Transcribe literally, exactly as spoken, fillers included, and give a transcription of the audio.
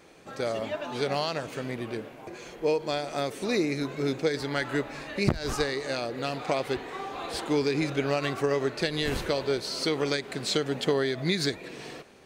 Uh, it was an honor for me to do. Well, my uh, Flea, who, who plays in my group, he has a uh, nonprofit school that he's been running for over ten years called the Silver Lake Conservatory of Music.